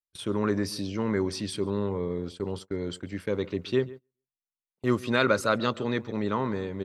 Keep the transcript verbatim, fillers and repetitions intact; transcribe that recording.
selon les décisions, mais aussi selon, heu, selon ce que ce que tu fais avec les pieds et au final, bah, ça a bien tourné pour Milan, mais mais